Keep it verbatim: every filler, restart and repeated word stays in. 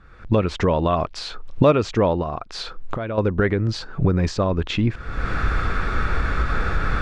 "Let us draw lots! Let us draw lots!" cried all the brigands when they saw the chief.